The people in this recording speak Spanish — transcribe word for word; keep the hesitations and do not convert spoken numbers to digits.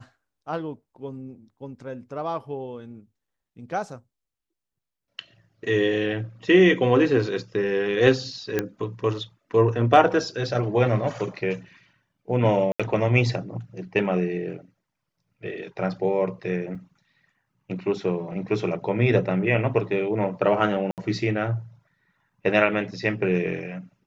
algo con, contra el trabajo en, en casa. Eh, sí, como dices, este, es, eh, por, por- por- en parte es, es algo bueno, ¿no? Porque uno economiza, ¿no? El tema de, de transporte, incluso, incluso la comida también, ¿no? Porque uno trabaja en una oficina, generalmente siempre